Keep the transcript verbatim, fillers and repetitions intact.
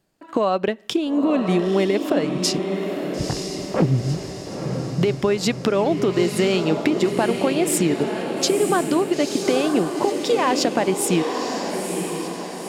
A cobra que engoliu um elefante. Depois de pronto o desenho, pediu para um conhecido: tire uma dúvida que tenho, com o que acha parecido?